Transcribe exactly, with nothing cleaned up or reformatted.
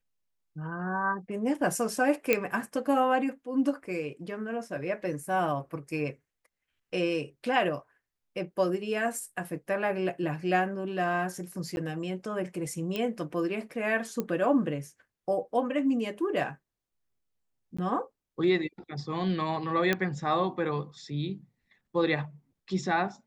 Ah, tienes razón. Sabes que me has tocado varios puntos que yo no los había pensado, porque, eh, claro, eh, podrías afectar la gla- las glándulas, el funcionamiento del crecimiento, podrías crear superhombres o hombres miniatura, ¿no? Oye, tienes razón, no, no lo había pensado, pero sí, podrías quizás